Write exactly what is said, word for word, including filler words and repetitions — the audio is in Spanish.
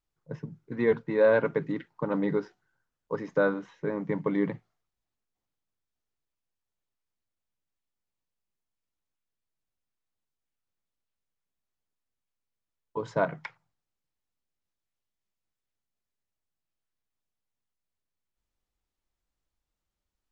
Es divertida de repetir con amigos o si estás en un tiempo libre. Ozark.